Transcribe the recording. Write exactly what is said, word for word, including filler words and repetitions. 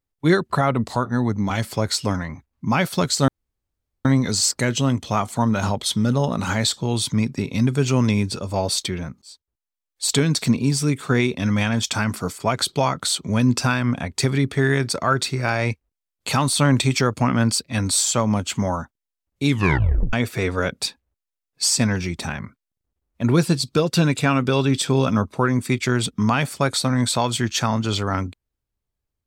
We are proud to partner with MyFlex Learning. MyFlex Learning is a scheduling platform that helps middle and high schools meet the individual needs of all students. Students can easily create and manage time for flex blocks, win time, activity periods, R T I, counselor and teacher appointments, and so much more. Even my favorite, Synergy Time. And with its built-in accountability tool and reporting features, MyFlex Learning solves your challenges around